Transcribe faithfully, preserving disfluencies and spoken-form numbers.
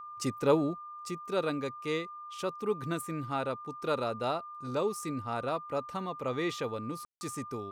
ಚಿತ್ರವು ಚಿತ್ರರಂಗಕ್ಕೆ ಶತ್ರುಘ್ನ ಸಿನ್ಹಾರ ಪುತ್ರರಾದ ಲವ್ ಸಿನ್ಹಾರ ಪ್ರಥಮ ಪ್ರವೇಶವನ್ನು ಸೂಚಿಸಿತು.